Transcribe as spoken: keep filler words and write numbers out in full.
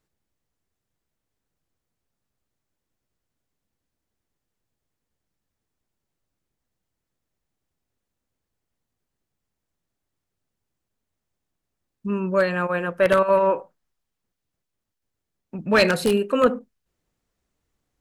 Mm, Bueno, bueno, pero bueno, sí, como